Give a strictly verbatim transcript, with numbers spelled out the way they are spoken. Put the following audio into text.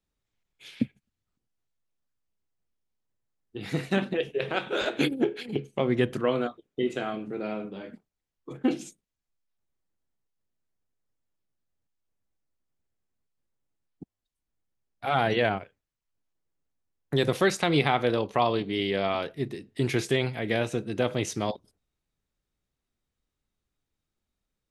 Yeah. Probably get thrown out of K-Town for that. Like, ah, yeah. Yeah, the first time you have it, it'll probably be uh it, it- interesting, I guess. It, it definitely smells.